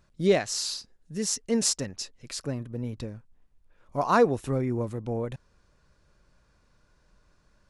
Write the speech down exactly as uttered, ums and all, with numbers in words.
"Yes, this instant," exclaimed Benito, "or I will throw you overboard."